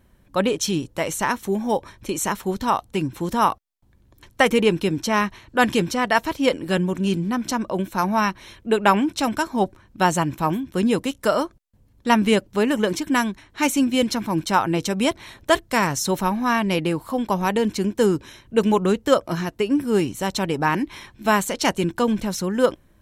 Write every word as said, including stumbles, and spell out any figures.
có địa chỉ tại xã Phú Hộ, thị xã Phú Thọ, tỉnh Phú Thọ. Tại thời điểm kiểm tra, đoàn kiểm tra đã phát hiện gần một nghìn năm trăm ống pháo hoa được đóng trong các hộp và dàn phóng với nhiều kích cỡ. Làm việc với lực lượng chức năng, hai sinh viên trong phòng trọ này cho biết tất cả số pháo hoa này đều không có hóa đơn chứng từ, được một đối tượng ở Hà Tĩnh gửi ra cho để bán và sẽ trả tiền công theo số lượng.